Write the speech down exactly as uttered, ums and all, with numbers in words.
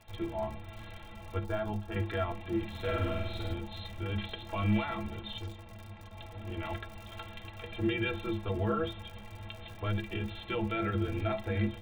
too long. But that'll take out the sediments, and it's, it's unwound. It's just, you know, to me this is the worst, but it's still better than nothing.